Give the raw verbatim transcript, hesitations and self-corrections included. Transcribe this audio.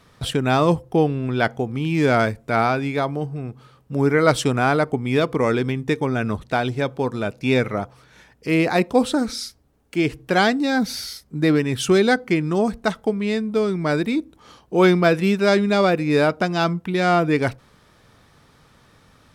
relacionados con la comida, está, digamos, muy relacionada a la comida, probablemente con la nostalgia por la tierra. Eh, ¿Hay cosas que extrañas de Venezuela que no estás comiendo en Madrid? ¿O en Madrid hay una variedad tan amplia de gastronomía?